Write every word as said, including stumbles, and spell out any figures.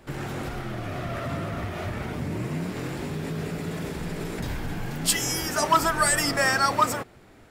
Jeez, I wasn't ready, man. I wasn't.